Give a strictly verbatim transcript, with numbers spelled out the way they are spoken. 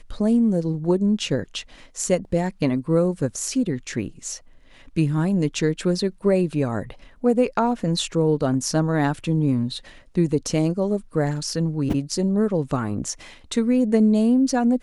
plain little wooden church set back in a grove of cedar trees. Behind the church was a graveyard, where they often strolled on summer afternoons through the tangle of grass and weeds and myrtle vines to read the names on the